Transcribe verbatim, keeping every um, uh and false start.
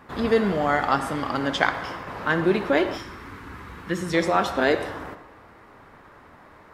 even more awesome on the track. I'm Booty Quake. This is your Slosh Pipe.